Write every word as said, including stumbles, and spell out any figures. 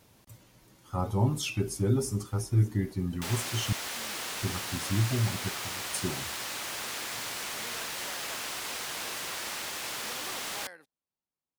Radons spezielles Interesse gilt den juristischen Fragen der Privatisierung und der Korruption.